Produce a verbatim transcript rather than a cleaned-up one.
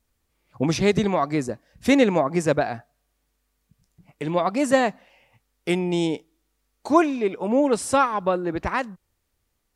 ومش هي دي المعجزة. فين المعجزة بقى؟ المعجزة إن كل الأمور الصعبة اللي بتعدي